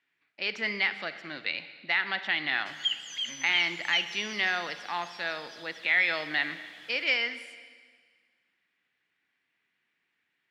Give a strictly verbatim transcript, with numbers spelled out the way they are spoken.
It's a Netflix movie. That much I know. Mm-hmm. And I do know it's also with Gary Oldman. It is